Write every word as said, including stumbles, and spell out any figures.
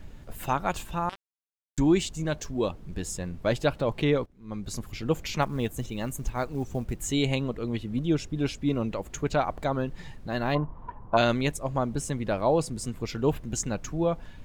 Fahrradfahren durch die Natur ein bisschen. Weil ich dachte, okay, mal ein bisschen frische Luft schnappen, jetzt nicht den ganzen Tag nur vorm P C hängen und irgendwelche Videospiele spielen und auf Twitter abgammeln. Nein, nein. Ähm, jetzt auch mal ein bisschen wieder raus, ein bisschen frische Luft, ein bisschen Natur.